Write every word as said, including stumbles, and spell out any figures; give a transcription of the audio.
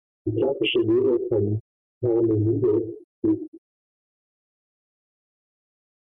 Die klassische Lehre von Parmenides ist